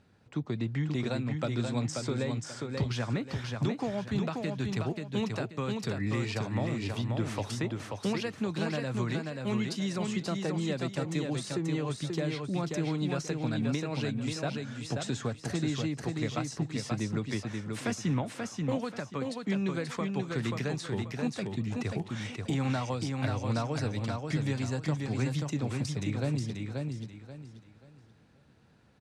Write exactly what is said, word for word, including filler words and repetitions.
Tout qu'au début, Tout les graines n'ont pas besoin de soleil pour germer. Donc on remplit une barquette de terreau, on tapote légèrement, on évite de forcer, on jette nos graines à la volée, on utilise ensuite un tamis avec un terreau semi-repiquage ou un terreau universel qu'on a mélangé avec du sable pour que ce soit très léger et pour que les racines puissent se développer facilement. On retapote une nouvelle fois pour que les graines soient au contact du terreau et on arrose. Alors on arrose avec un pulvérisateur pour éviter d'enfoncer les graines.